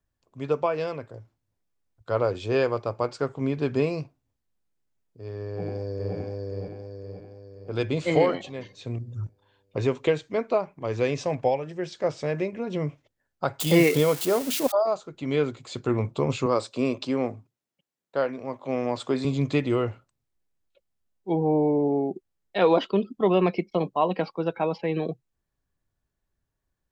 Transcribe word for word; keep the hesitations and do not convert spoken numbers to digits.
Comida baiana, cara. Acarajé, vatapá, diz que a comida é bem. é, Ela é bem forte, né? É, Se não- Mas eu quero experimentar. Mas aí em São Paulo a diversificação é bem grande mesmo. Aqui, o é, clima aqui é um churrasco aqui mesmo, o que que você perguntou? Um churrasquinho aqui, um carne, uma, com umas coisinhas de interior. o, é, eu acho que o único problema aqui de São Paulo é que as coisas acabam saindo